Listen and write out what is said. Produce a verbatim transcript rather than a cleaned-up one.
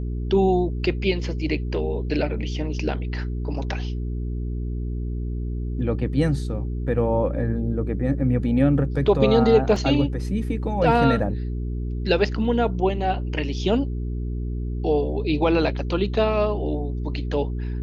¿Tú qué piensas directo de la religión islámica como tal? Lo que pienso, pero el- lo que pi- en mi opinión ¿Tu respecto opinión a directa algo sí? específico o en Ah, general. ¿la ves como una buena religión o igual a la católica o un poquito